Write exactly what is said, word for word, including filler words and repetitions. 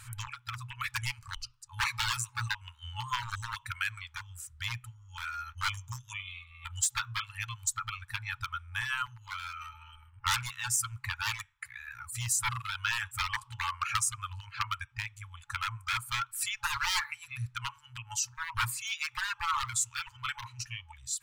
في الجولة الثلاثة دول محتاجين بروجكت. واحدة عايزة تهرب من أمها، وهو كمان الجو في بيته ولجوء المستقبل غير المستقبل اللي كان يتمناه. وعلي قاسم كذلك في سر ما في علاقته مع عم حسن اللي هو محمد التاجي والكلام ده. ففي دواعي لاهتمامهم بالمشروع ده، في إجابة على سؤال هم ليه ما راحوش للبوليس.